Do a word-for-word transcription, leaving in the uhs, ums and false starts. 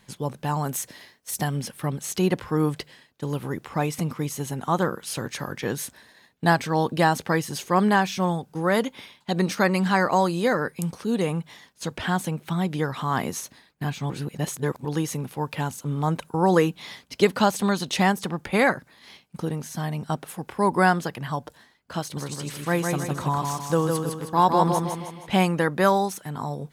while the balance stems from state-approved delivery price increases and other surcharges. Natural gas prices from National Grid have been trending higher all year, including surpassing five-year highs. National Grid, they're releasing the forecast a month early to give customers a chance to prepare, including signing up for programs that can help customers defray some of the costs, those with problems paying their bills, and all